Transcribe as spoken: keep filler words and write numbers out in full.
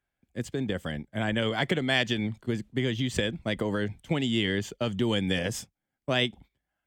It's been different. And I know I could imagine because, because you said like over twenty years of doing this, like